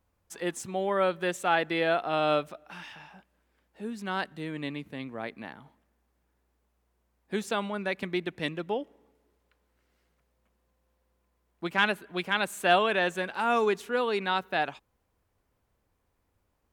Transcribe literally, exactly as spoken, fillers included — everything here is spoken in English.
It's more of this idea of who's not doing anything right now? Who's someone that can be dependable? We kind of we kind of sell it as an, oh, it's really not that hard.